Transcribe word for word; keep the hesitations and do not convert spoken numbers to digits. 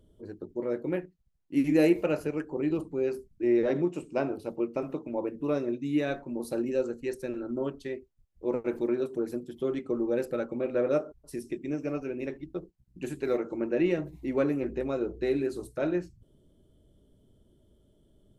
que se te ocurra de comer. Y de ahí para hacer recorridos, pues eh, hay muchos planes, o sea, pues, tanto como aventura en el día, como salidas de fiesta en la noche, o recorridos por el centro histórico, lugares para comer. La verdad, si es que tienes ganas de venir a Quito, yo sí te lo recomendaría. Igual en el tema de hoteles, hostales,